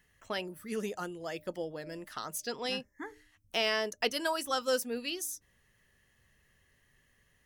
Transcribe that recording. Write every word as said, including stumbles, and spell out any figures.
playing really unlikable women constantly. Uh-huh. And I didn't always love those movies.